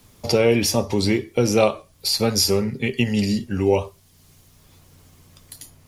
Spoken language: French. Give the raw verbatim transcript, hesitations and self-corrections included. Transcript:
Quant à elle s'imposer Åsa Svansson et Emilie Loit.